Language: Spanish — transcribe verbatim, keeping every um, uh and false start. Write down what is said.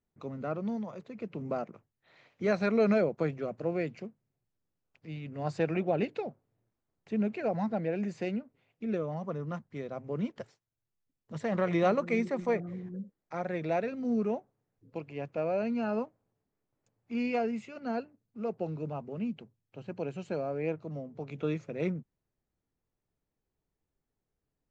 recomendaron, no, no, esto hay que tumbarlo y hacerlo de nuevo. Pues yo aprovecho y no hacerlo igualito, sino que vamos a cambiar el diseño y le vamos a poner unas piedras bonitas. O sea, en realidad lo que hice fue arreglar el muro porque ya estaba dañado y adicional lo pongo más bonito. Entonces por eso se va a ver como un poquito diferente.